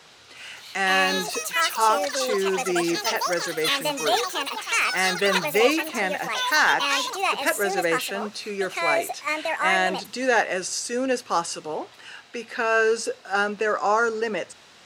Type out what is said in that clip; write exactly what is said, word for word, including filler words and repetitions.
and talk to the pet reservation group. And then they can attach the pet reservation to your flight. And do that as soon as possible, because um, there are limits.